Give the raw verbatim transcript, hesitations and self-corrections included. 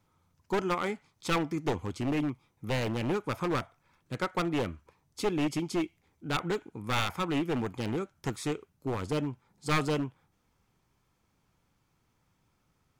Cốt lõi trong tư tưởng Hồ Chí Minh về nhà nước và pháp luật là các quan điểm, triết lý chính trị, đạo đức và pháp lý về một nhà nước thực sự của dân, do dân,